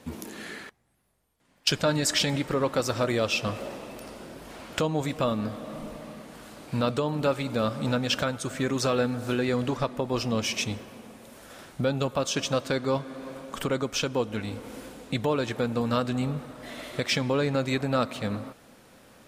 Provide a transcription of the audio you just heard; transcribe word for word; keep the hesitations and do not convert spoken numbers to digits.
Czytanie z księgi proroka Zachariasza. To mówi Pan: na dom Dawida i na mieszkańców Jeruzalem wyleję ducha pobożności. Będą patrzeć na tego, którego przebodli, i boleć będą nad nim, jak się boleje nad jedynakiem,